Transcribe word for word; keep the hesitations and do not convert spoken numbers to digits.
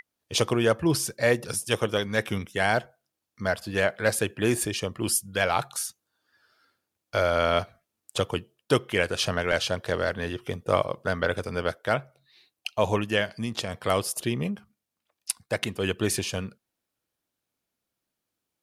És akkor ugye a plusz egy, az gyakorlatilag nekünk jár, mert ugye lesz egy PlayStation Plus Deluxe, csak hogy tökéletesen meg lehessen keverni egyébként az embereket a nevekkel, ahol ugye nincsen cloud streaming, tekintve, hogy a PlayStation